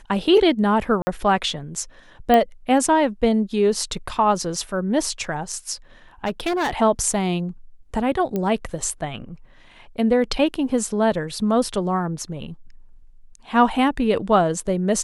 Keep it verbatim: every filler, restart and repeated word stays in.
I heeded not her reflections, but as I have been used to causes for mistrusts, I cannot help saying that I don't like this thing, and their taking his letters most alarms me. How happy it was they missed